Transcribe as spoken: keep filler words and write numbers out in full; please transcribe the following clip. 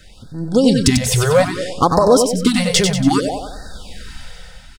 really dig through it, um, but let's get into what